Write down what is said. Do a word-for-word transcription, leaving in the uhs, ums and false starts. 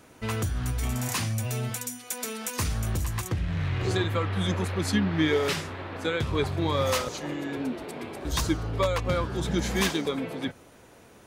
J'essaie de faire le plus de courses possible, mais euh, ça là correspond à... Je sais pas la première course que je fais, j'aime bien me poser.